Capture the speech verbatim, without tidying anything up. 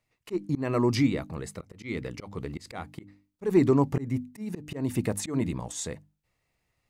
che, in analogia con le strategie del gioco degli scacchi, prevedono predittive pianificazioni di mosse.